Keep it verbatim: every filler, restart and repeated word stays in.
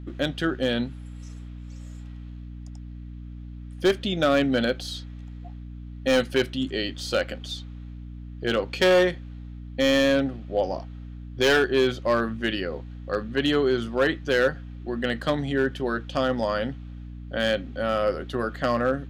enter in fifty-nine minutes and fifty-eight seconds. Hit OK, and voila. There is our video. Our video is right there. We're going to come here to our timeline and uh, to our counter,